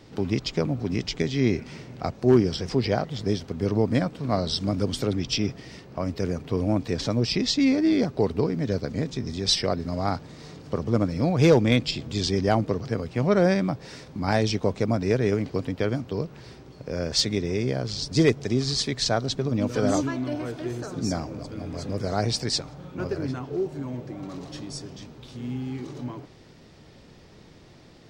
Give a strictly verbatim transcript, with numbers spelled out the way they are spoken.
Política é uma política de apoio aos refugiados desde o primeiro momento. Nós mandamos transmitir ao interventor ontem essa notícia e ele acordou imediatamente. Ele disse, olha, não há problema nenhum. Realmente, diz ele, há um problema aqui em Roraima, mas de qualquer maneira eu, enquanto interventor, Uh, seguirei as diretrizes fixadas pela União Federal. Não vai ter restrição? Não, não, não, não, não haverá restrição. Para terminar, houve ontem uma notícia de que uma